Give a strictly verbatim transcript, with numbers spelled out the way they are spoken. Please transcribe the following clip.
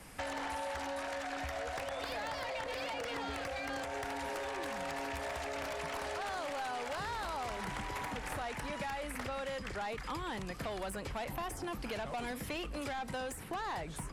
Like you guys voted right on. Nicole wasn't quite fast enough to get up on her feet and grab those flags.